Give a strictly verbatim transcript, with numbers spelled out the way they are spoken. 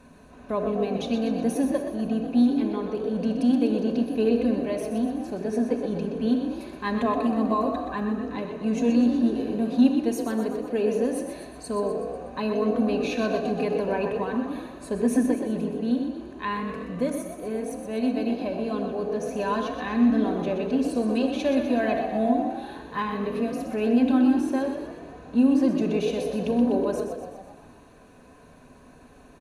Probably mentioning it, this is the E D P and not the E D T. The E D T failed to impress me, so this is the E D P I'm talking about. I'm I usually he, you know heap this one with phrases, so I want to make sure that you get the right one. So this is the E D P, and this is very very heavy on both the sillage and the longevity. So make sure if you are at home and if you are spraying it on yourself, use it judiciously. Don't overspray.